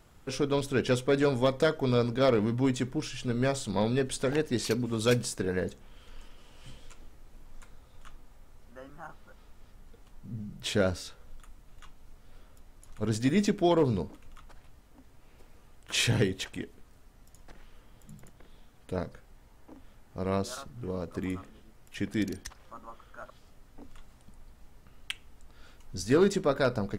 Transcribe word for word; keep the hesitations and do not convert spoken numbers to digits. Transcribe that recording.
Большой дом строить. Сейчас пойдем в атаку на ангары. Вы будете пушечным мясом, а у меня пистолет, если я буду сзади стрелять. Сейчас. Разделите поровну. Чаечки. Так. Раз, два, три, четыре. Сделайте пока там какие-то